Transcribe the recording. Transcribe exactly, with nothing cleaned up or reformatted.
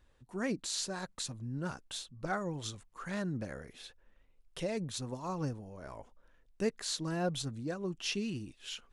Great sacks of nuts, barrels of cranberries, kegs of olive oil, thick slabs of yellow cheese.